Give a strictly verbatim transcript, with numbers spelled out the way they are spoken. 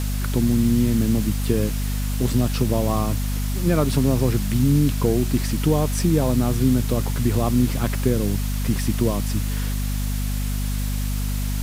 k tomu nie menovite označovala, nerad by som to nazval, že vinníkov tých situácií, ale nazvime to ako keby hlavných aktérov tých situácií.